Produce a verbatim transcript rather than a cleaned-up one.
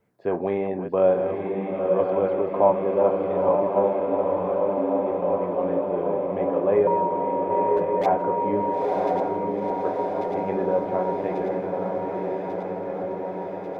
to win, but Russell Westbrook calmed it up. You know, you know, he wanted to make a layup. Got confused. He ended up trying to take it.